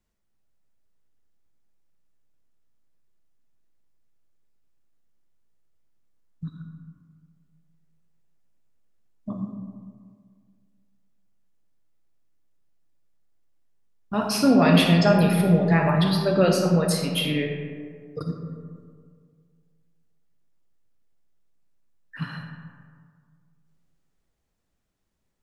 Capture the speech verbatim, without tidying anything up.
啊，是完全让你父母带吗？就是那个生活起居。